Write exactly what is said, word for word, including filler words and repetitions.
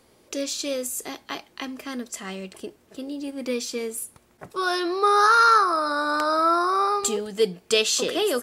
Dishes. I, I, I'm kind of tired. Can, can you do the dishes? But Mom! Do the dishes. Okay, okay.